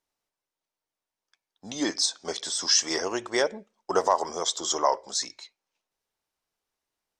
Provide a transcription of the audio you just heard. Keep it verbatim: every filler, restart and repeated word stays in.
Nils, möchtest du schwerhörig werden oder warum hörst du so laut Musik?